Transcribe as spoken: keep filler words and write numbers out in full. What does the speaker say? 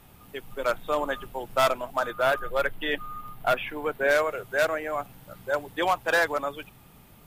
recuperação, né, de voltar à normalidade, agora que a chuva deu, deram aí uma, deu, deu uma trégua nas últimas